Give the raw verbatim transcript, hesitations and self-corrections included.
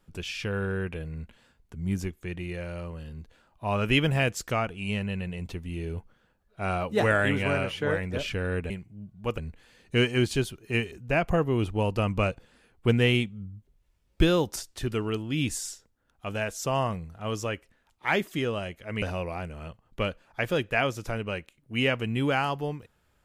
the shirt and the music video and all that. They even had Scott Ian in an interview uh, yeah, wearing, wearing, uh, wearing the yep. shirt. I mean, what the, it, it was just, it, that part of it was well done. But when they built to the release of that song, I was like, I feel like, I mean, the hell do I know? But I feel like that was the time to be like, we have a new album.